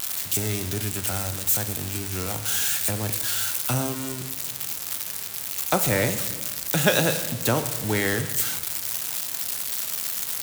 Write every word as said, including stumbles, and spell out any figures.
yay, da da da da, I'm excited and da da da. And I'm like, um, okay, don't wear